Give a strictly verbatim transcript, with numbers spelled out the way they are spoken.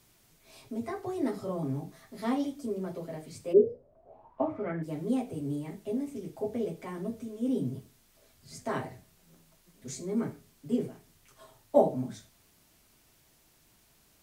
Μετά από ένα χρόνο, Γάλλοι κινηματογραφιστές όφεραν για μία ταινία ένα θηλυκό πελεκάνο, την Ειρήνη. Στάρ του σινεμά, ντίβα. Όμως,